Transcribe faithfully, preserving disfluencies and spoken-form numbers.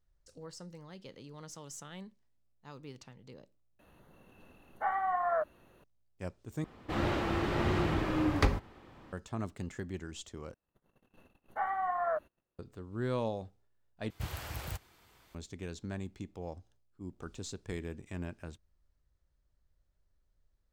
or something like it that you want to sell a sign, that would be the time to do it. Yep, the thing there are a ton of contributors to it. But the real idea was to get as many people who participated in it as